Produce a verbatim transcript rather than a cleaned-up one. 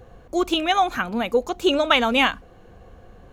กูทิ้งไม่ลงถังตรงไหนกูก็ทิ้งลงไปแล้วเนี่ย